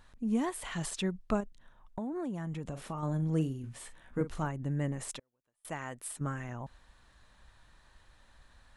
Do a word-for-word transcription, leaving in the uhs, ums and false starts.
"Yes, Hester, but only under the fallen leaves," replied the minister with a sad smile.